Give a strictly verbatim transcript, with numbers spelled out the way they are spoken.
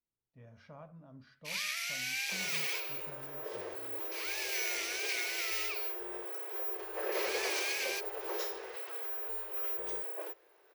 Der Schaden am Stoff kann zügig repariert werden.